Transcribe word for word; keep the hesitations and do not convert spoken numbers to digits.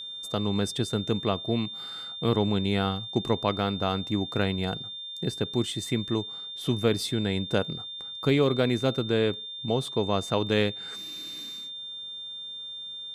Asta numesc ce se întâmplă acum în România cu propaganda anti-ucrainiană. Este pur și simplu subversiune internă. Că e organizată de Moscova sau de